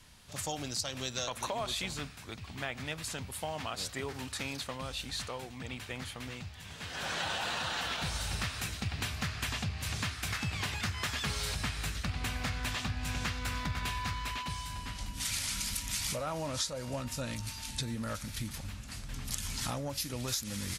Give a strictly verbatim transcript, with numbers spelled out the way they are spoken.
performing the same way that... Of that course, she's a, a magnificent performer. I yeah. steal routines from her. She stole many things from me. But I want to say one thing to the American people. I want you to listen to me.